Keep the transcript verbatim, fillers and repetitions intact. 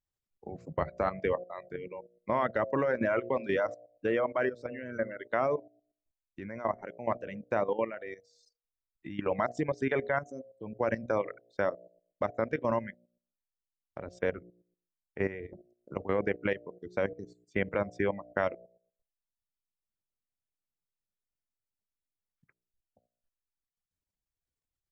Uf, bastante, bastante, bro. No, acá por lo general cuando ya, ya llevan varios años en el mercado, tienden a bajar como a treinta dólares y lo máximo sí que alcanzan son cuarenta dólares. O sea, bastante económico para hacer eh, los juegos de Play, porque sabes que siempre han sido más caros.